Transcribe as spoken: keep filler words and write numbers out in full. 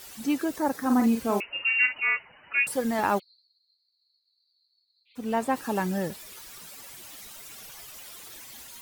दि गोथार खामानिफ्राव सोरनो आव फोरला जाखालाङो।